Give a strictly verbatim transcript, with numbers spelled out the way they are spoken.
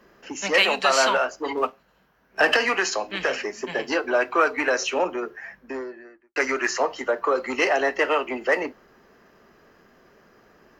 officielle. On parle à, à ce moment-là. Un caillot de sang, tout mmh. à fait. C'est-à-dire mmh. de la coagulation de, de, de caillot de sang qui va coaguler à l'intérieur d'une veine. Et